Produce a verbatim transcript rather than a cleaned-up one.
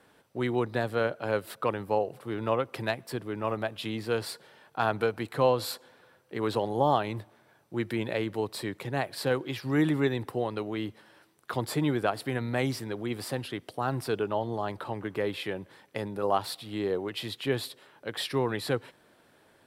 we would never have got involved. We would not have connected, we would not have met Jesus, um, but because it was online, we've been able to connect. So it's really, really important that we continue with that. It's been amazing that we've essentially planted an online congregation in the last year, which is just extraordinary. So